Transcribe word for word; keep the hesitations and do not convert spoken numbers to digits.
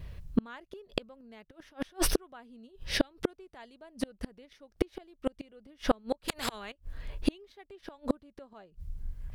মার্কিন এবং ন্যাটো সশস্ত্র বাহিনী সম্প্রতি তালিবান যোদ্ধাদের শক্তিশালী প্রতিরোধের সম্মুখীন হওয়ায় হিংসাটি সংঘটিত হয়।